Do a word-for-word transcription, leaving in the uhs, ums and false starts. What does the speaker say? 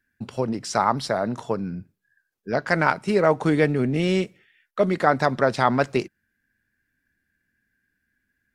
พลอีก สามแสน คนและขณะที่เราคุยกันอยู่นี้ก็มีการทำประชามติ